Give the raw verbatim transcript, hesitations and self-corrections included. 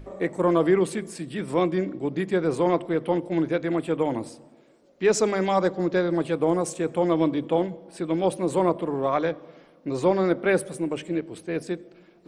Е коронавирусит си gjithë vendin goditje dhe zonat ku jeton komuniteti i Maqedonas. Pjesa më e madhe e komunitetit Maqedonas që jeton në vendin ton, sidomos në zonat rurale, në zonën e Prespës në Bashkinë e Pustecit,